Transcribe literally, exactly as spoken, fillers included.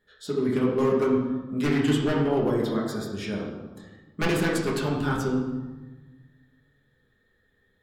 so that we can upload them and give you just one more way to access the show. Many thanks to Tom Patton